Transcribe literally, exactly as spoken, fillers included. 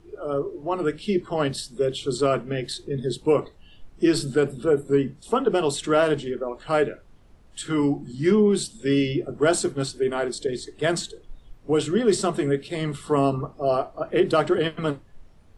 uh, one of the key points that Shahzad makes in his book is that the, the fundamental strategy of al-Qaeda to use the aggressiveness of the United States against it was really something that came from uh, Doctor Ayman